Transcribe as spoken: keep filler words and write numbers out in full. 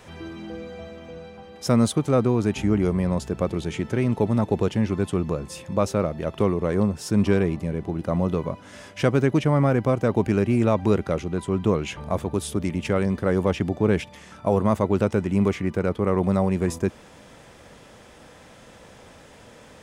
S-a născut la douăzeci iulie o mie nouă sute patruzeci și trei în comuna Copăceni, județul Bălți, Basarabia, actualul raion Sângerei din Republica Moldova, și a petrecut cea mai mare parte a copilăriei la Bârca, județul Dolj. A făcut studii liceale în Craiova și București. A urmat Facultatea de Limbă și Literatură Română a Universității